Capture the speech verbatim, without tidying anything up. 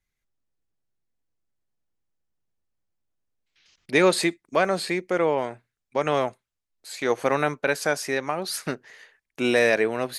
Digo, sí, bueno, sí, pero bueno, si yo fuera una empresa así de mouse, le daría una opción